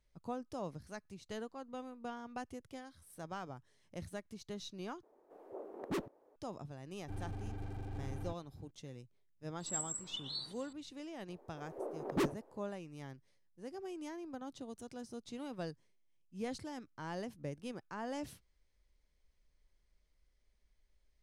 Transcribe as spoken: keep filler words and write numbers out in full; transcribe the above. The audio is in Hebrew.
הכל טוב, החזקתי שתי דקות באמבטיית קרח, סבבה. החזקתי שתי שניות? טוב, אבל אני יצאתי מהאזור הנוחות שלי, ומה שאמרתי שהוא גבול בשבילי, אני פרצתי אותו, וזה כל העניין. זה גם העניין עם בנות שרוצות לעשות שינוי, אבל יש להם א', ב', ג', א',